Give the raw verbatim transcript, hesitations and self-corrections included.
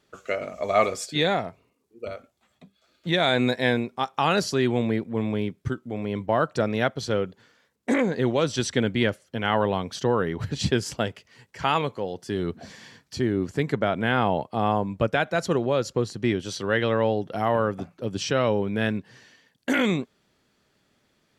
uh, allowed us to yeah. do that. Yeah, and and honestly, when we when we when we embarked on the episode, it was just going to be a, an hour long story, which is like comical to to think about now. Um, but that that's what it was supposed to be. It was just a regular old hour of the of the show, and then